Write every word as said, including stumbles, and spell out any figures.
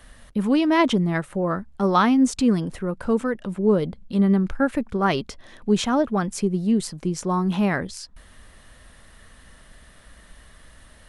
If we imagine, therefore, a lion stealing through a covert of wood in an imperfect light, we shall at once see the use of these long hairs.